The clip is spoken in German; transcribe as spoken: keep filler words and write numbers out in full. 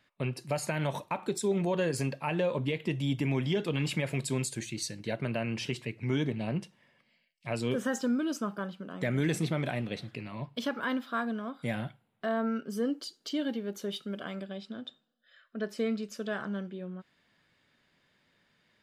Und was da noch abgezogen wurde, sind alle Objekte, die demoliert oder nicht mehr funktionstüchtig sind. Die hat man dann schlichtweg Müll genannt. Also das heißt, der Müll ist noch gar nicht mit einberechnet? Der Müll ist nicht mal mit einberechnet, genau. Ich habe eine Frage noch. Ja. Ähm, sind Tiere, die wir züchten, mit eingerechnet? Oder zählen die zu der anderen Biomasse?